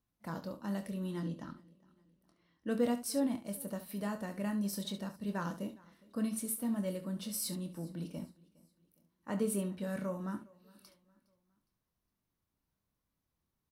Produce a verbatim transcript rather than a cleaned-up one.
alla criminalità. L'operazione è stata affidata a grandi società private con il sistema delle concessioni pubbliche. Ad esempio a Roma